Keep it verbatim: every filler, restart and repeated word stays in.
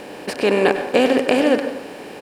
Myöskin ehdotettu